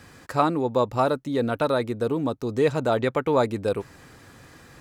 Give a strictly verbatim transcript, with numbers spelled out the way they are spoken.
ಖಾನ್ ಒಬ್ಬ ಭಾರತೀಯ ನಟರಾಗಿದ್ದರು ಮತ್ತು ದೇಹದಾಢ್ಯಪಟುವಾಗಿದ್ದರು.